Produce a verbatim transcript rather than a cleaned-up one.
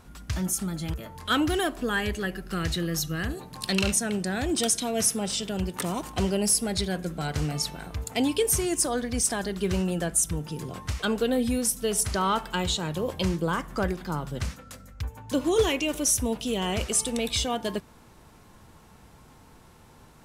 and smudging it. I'm gonna apply it like a kajal as well. And once I'm done, just how I smudged it on the top, I'm gonna smudge it at the bottom as well. And you can see it's already started giving me that smoky look. I'm gonna use this dark eyeshadow in Black Coral Carbon. The whole idea of a smoky eye is to make sure that the